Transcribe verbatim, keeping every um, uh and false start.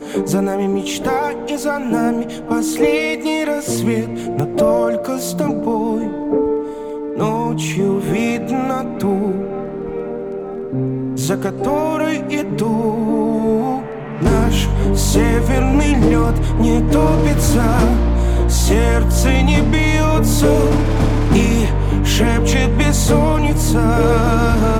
За нами мечта и за нами последний рассвет, но только с тобой ночью видно ту, за которой иду. Наш северный лед не топится, сердце не бьется и шепчет бессонница.